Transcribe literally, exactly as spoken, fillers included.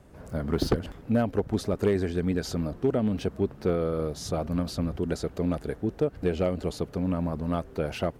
Bruxelles. Ne-am propus la treizeci de mii de semnături, am început uh, să adunăm semnături de săptămâna trecută. Deja într-o săptămână am adunat șapte